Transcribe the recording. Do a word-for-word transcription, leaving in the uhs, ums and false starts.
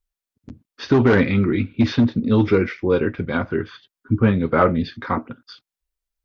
Still very angry, he sent an ill-judged letter to Bathurst, complaining of Audney's incompetence.